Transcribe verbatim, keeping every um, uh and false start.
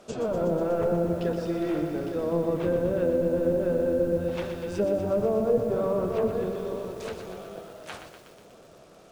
کسی نداره زهرا